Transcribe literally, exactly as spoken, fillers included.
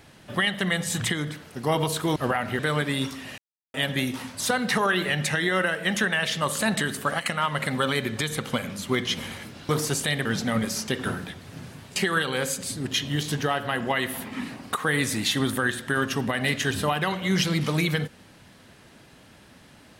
Grantham Institute, the Global School Around Humility, and the Suntory and Toyota International Centers for Economic and Related Disciplines, which sustainability is known as STICKERD. Materialists, which used to drive my wife crazy. She was very spiritual by nature, so I don't usually believe in